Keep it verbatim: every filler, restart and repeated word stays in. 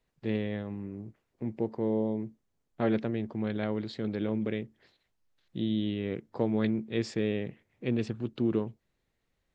de um, un poco, habla también como de la evolución del hombre y eh, cómo en ese, en ese futuro